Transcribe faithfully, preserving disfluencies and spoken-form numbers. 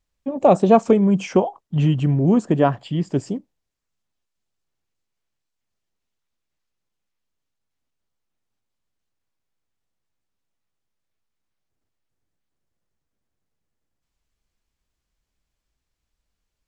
Não tá, você já foi em muito show de, de música, de artista, assim?